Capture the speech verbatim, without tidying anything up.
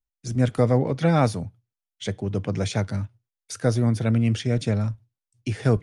Zmiarkował od razu — rzekł do Podlasiaka, wskazując ramieniem przyjaciela — i chełp